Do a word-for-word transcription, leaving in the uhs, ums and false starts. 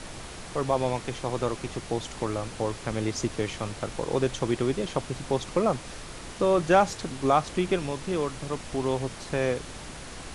ওর বাবা মাকে সহ ধরো কিছু পোস্ট করলাম, ওর ফ্যামিলির সিচুয়েশন, তারপর ওদের ছবি টবি দিয়ে সবকিছু পোস্ট করলাম। তো জাস্ট লাস্ট উইকের মধ্যে ওর ধরো পুরো হচ্ছে